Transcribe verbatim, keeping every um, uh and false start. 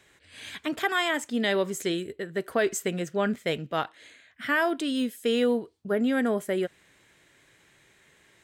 And can I ask, you know, obviously the quotes thing is one thing, but how do you feel when you're an author, you're